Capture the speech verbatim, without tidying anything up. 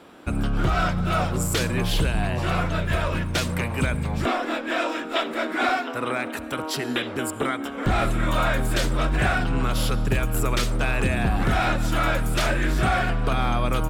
Зарешай. Танкоград. Черно-белый Танкоград. Трактор Челябинск, брат. Разрывает всех подряд. Наш отряд за вратаря. Брат, шайб, заряжай. Поворот